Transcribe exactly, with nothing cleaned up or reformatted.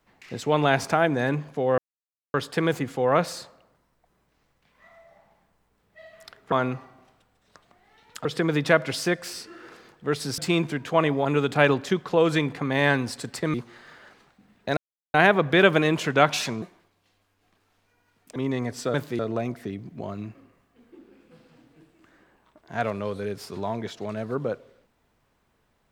This one last time then for First Timothy for us. On First Timothy chapter six, verses eighteen through twenty-one, under the title, Two Closing Commands to Timothy. And I have a bit of an introduction, meaning it's a lengthy one. I don't know that it's the longest one ever, but